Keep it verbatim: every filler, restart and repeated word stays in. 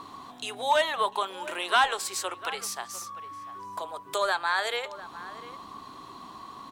Y vuelvo con regalos y sorpresas. Como toda madre,